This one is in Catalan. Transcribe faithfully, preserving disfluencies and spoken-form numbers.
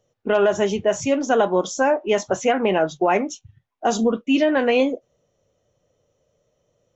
però les agitacions de la borsa, i especialment els guanys, esmortiren en ell